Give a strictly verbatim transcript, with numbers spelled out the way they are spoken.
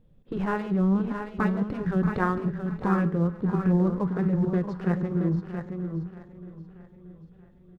He had yawned, piloting her down the corridor to the door of Elizabeth's dressing room.